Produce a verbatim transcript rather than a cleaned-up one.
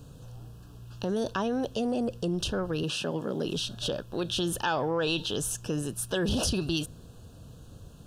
I'm in, I'm in an interracial relationship, which is outrageous because it's thirty-two B C.